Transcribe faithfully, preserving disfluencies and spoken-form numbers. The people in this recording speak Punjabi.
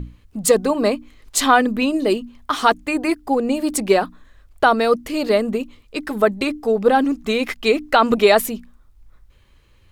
ਜਦੋਂ ਮੈਂ ਛਾਣਬੀਣ ਲਈ ਅਹਾਤੇ ਦੇ ਕੋਨੇ ਵਿੱਚ ਗਿਆ ਤਾਂ ਮੈਂ ਉੱਥੇ ਰਹਿੰਦੇ ਇੱਕ ਵੱਡੇ ਕੋਬਰਾ ਨੂੰ ਦੇਖ ਕੇ ਕੰਬ ਗਿਆ ਸੀ।